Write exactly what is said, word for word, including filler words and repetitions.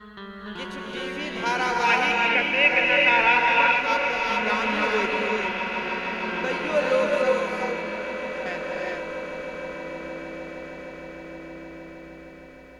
TV धारावाहिक कतेक नकारात्मक आगामी होइत तैयो लोक सब